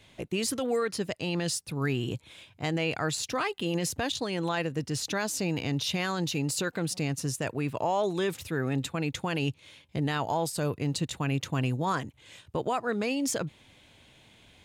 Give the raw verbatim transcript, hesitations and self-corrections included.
These are the words of Amos three, and they are striking, especially in light of the distressing and challenging circumstances that we've all lived through in twenty twenty and now also into twenty twenty-one. But what remains a